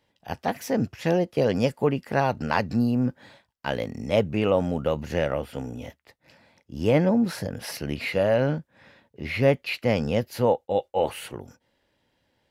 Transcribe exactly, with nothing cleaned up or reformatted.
A tak jsem přeletěl několikrát nad ním, ale nebylo mu dobře rozumět. Jenom jsem slyšel, že čte něco o oslu.